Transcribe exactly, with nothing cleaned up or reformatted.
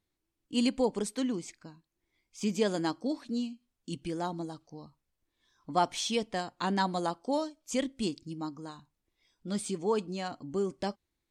или попросту Люська, сидела на кухне и пила молоко. Вообще-то она молоко терпеть не могла, но сегодня был такой